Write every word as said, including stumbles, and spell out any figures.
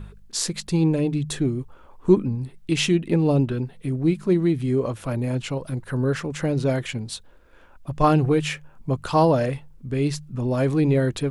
sixteen ninety-two, Houghton issued in London a weekly review of financial and commercial transactions, upon which Macaulay based the lively narrative